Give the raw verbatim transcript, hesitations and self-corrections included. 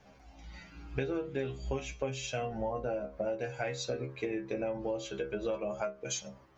بذار دلخوش باشم مادر، بعد هشت سالی که دلم باز شده بذار راحت باشم.